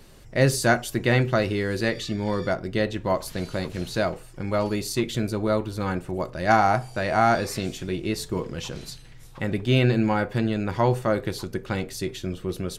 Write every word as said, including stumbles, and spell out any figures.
As such, the gameplay here is actually more about the Gadgetbots than Clank himself, and while these sections are well designed for what they are, they are essentially escort missions. And again, in my opinion, the whole focus of the Clank sections was misplaced.